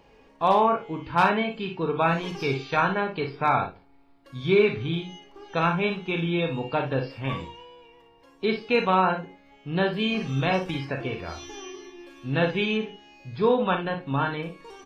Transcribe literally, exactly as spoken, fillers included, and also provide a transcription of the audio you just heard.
और उठाने की कुर्बानी के शाना के साथ ये भी काहिन के लिए मुकद्दस हैं। इसके बाद नजीर मैं पी सकेगा। नजीर जो मन्नत माने